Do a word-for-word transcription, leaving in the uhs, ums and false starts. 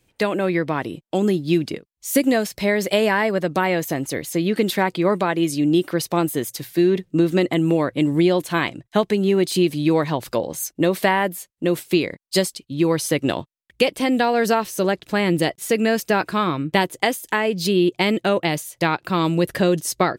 don't know your body. Only you do. Signos pairs A I with a biosensor so you can track your body's unique responses to food, movement, and more in real time, helping you achieve your health goals. No fads, no fear, just your signal. Get ten dollars off select plans at signos dot com. That's S I G N O S dot com with code SPARK.